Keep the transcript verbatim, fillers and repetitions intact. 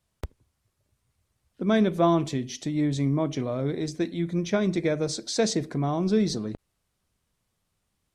The main advantage to using Modulo is that you can chain together successive commands easily.